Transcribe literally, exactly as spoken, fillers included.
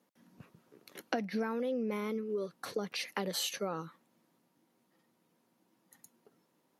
A drowning man will clutch at a straw.